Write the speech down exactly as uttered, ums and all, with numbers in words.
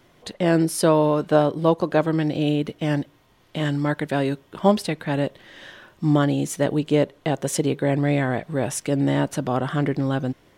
And so the local government aid and and market value homestead credit monies that we get at the city of Grand Marais are at risk, and that's about one hundred eleven